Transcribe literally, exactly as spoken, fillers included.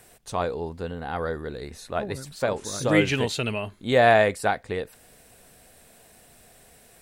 title than an Arrow release. Like oh, this felt right. so regional vi- cinema. Yeah, exactly. It